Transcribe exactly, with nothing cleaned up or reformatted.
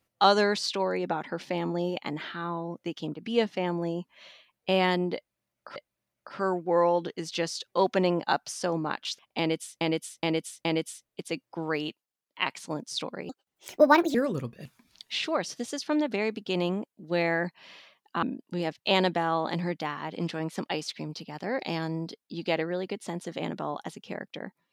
other story about her family and how they came to be a family. And her world is just opening up so much. And it's, and it's, and it's, and it's, it's a great, excellent story. Well, why don't we hear a little bit? Sure. So this is from the very beginning where um, we have Annabelle and her dad enjoying some ice cream together. And you get a really good sense of Annabelle as a character.